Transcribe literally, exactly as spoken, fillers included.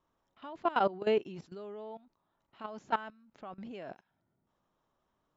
How far away is Lorong How Sun from here?